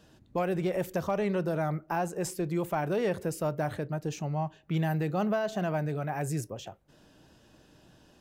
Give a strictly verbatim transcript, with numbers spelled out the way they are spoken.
بار دیگه افتخار این رو دارم از استودیو فردای اقتصاد در خدمت شما بینندگان و شنوندگان عزیز باشم.